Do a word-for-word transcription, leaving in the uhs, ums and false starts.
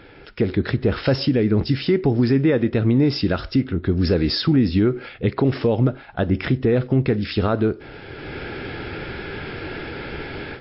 Quelques critères faciles à identifier pour vous aider à déterminer si l'article que vous avez sous les yeux est conforme à des critères qu'on qualifiera de